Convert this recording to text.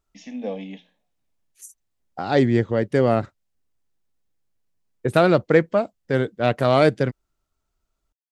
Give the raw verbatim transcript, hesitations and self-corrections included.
Difícil de oír. Ay, viejo, ahí te va. Estaba en la prepa, te- acababa de terminar